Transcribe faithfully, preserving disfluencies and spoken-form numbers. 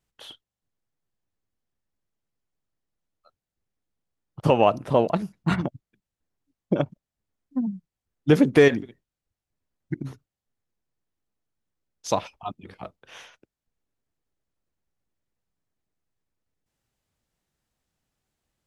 طبعا طبعا. ليفل تاني. صح، عندك حق.